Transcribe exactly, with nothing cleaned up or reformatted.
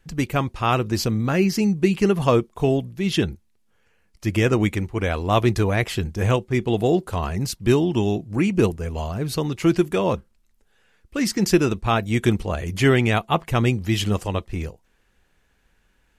to become part of this amazing beacon of hope called Vision. Together we can put our love into action to help people of all kinds build or rebuild their lives on the truth of God. Please consider the part you can play during our upcoming Vision-a-thon appeal.